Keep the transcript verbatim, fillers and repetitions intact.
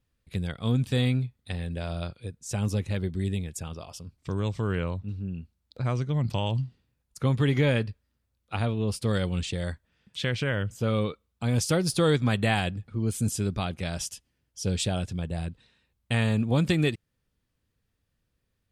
in their own thing, and uh, it sounds like Heavy Breathing. It sounds awesome. For real, for real. Mm-hmm. How's it going, Paul? It's going pretty good. I have a little story I want to share. Share, share. So I'm going to start the story with my dad, who listens to the podcast. So shout out to my dad. And one thing that